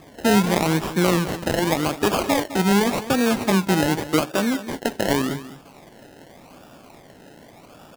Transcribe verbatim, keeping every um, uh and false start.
fins doncs menys que ella mateixa i només tenia sentiments platònics cap a ell.